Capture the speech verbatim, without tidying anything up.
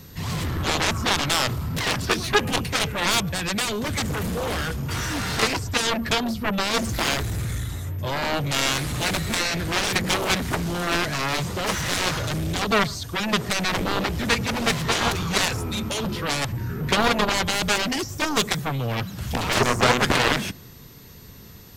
Oh, that's not enough. That's a triple K for Abed, and now looking for more. Face down comes from Monster. Oh man, Quinnipian ready to go in for more as both have another screen dependent moment. Do they give him the kill? Yes, the Ultra going to Abed, and he's still looking for more.